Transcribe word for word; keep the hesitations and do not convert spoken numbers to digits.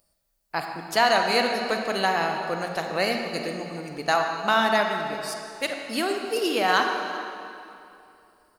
a escuchar, a ver después por, la, por nuestras redes, porque tuvimos unos invitados maravillosos. Pero, y hoy día